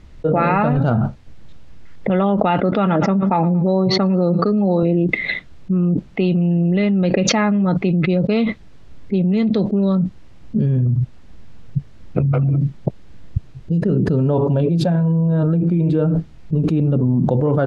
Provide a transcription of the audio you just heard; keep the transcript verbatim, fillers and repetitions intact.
quá căng thẳng. Nó lo quá, tớ toàn ở trong phòng thôi, xong rồi cứ ngồi ừm, tìm lên mấy cái trang mà tìm việc ấy, tìm liên tục luôn. Ừ. Thế thử thử nộp mấy cái trang uh, LinkedIn chưa? LinkedIn là có profile